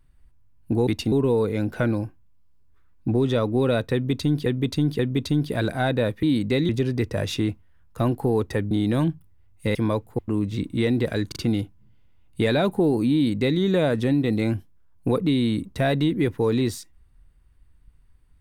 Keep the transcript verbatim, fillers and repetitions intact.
Goro en Kano bo jagora tabbitinki tabbitinki tabbitinki al'ada fi dali jirde tashe kanko tabbi non e makko ruji yande altine yalako yi dalila jonde nden waɗi taadiɓe police